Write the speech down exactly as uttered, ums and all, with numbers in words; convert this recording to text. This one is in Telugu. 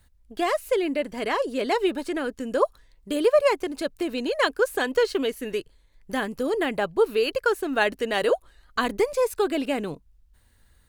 గ్యాస్ సిలిండర్ ధర ఎలా విభజన అవుతుందో డెలివరీ అతను చెప్తే విని నాకు సంతోషమేసింది. దాంతో నా డబ్బు వేటి కోసం వాడుతున్నారో అర్థం చేసుకోగలిగాను.